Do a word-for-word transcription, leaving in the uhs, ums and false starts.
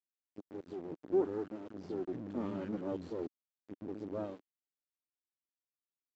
was a reporter serving time and also was about